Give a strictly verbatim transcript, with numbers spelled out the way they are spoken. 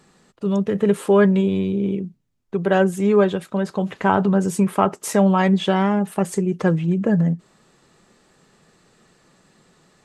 Tu não tem telefone do Brasil, aí já fica mais complicado, mas assim, o fato de ser online já facilita a vida, né?